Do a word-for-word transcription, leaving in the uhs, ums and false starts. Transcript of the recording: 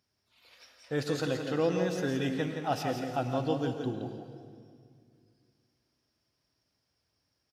Estos electrones se dirigen hacia el ánodo del tubo.